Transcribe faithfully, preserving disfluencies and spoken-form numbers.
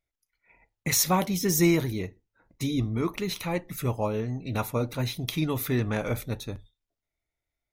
Es war diese Serie, die ihm Möglichkeiten für Rollen in erfolgreichen Kinofilmen eröffnete.